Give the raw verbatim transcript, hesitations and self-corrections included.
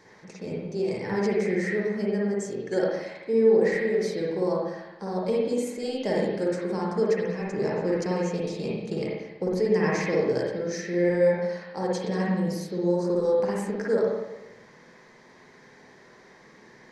甜点，而且只是会那么几个。因为我是有学过，呃，A B C 的一个厨房课程，它主要会教一些甜点。我最拿手的就是，呃，提拉米苏和巴斯克。